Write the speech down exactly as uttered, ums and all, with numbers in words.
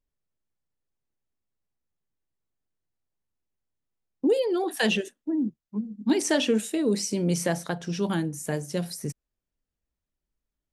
Oui, non, ça je, oui, oui, ça je le fais aussi, mais ça sera toujours un, ça se dire, c'est